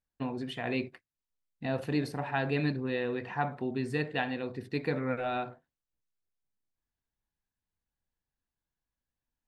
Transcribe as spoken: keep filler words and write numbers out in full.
ما اكذبش عليك. يعني الفريق بصراحة جامد و- ويتحب، وبالذات يعني لو تفتكر.